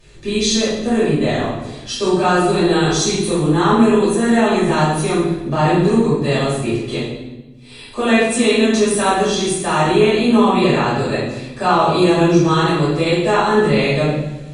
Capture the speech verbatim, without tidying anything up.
piše prvi deo, što ukazuje na Šicovu nameru za realizacijom barem drugog dela zbirke. Kolekcija inače sadrži starije i novije radove, kao i aranžmane moteta Andreja